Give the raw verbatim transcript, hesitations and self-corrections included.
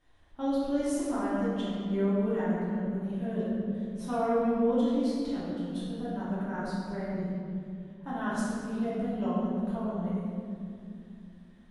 I was pleased to find that Jack Gilroy amicable when he heard it, so I rewarded his intelligence with another glass of brandy, and asked if he had been long in the colony.